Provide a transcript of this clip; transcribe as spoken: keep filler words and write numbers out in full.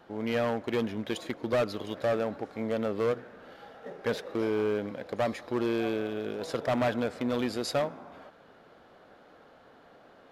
A União criou-nos muitas dificuldades, o resultado é um pouco enganador. Penso que acabámos por acertar mais na finalização.